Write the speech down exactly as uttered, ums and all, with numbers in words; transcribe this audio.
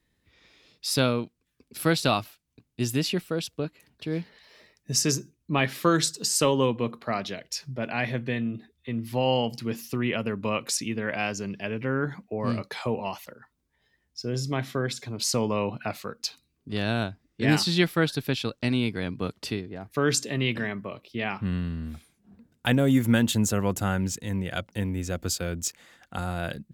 So, first off, is this your first book, Drew? This is my first solo book project, but I have been involved with three other books, either as an editor or mm. a co-author. So this is my first kind of solo effort. Yeah. yeah. And this is your first official Enneagram book too. Yeah. First Enneagram book. Yeah. Hmm. I know you've mentioned several times in the in these episodes, uh,